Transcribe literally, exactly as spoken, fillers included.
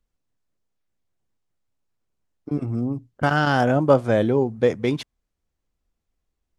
Uhum. Caramba, velho. Ô, be- bem,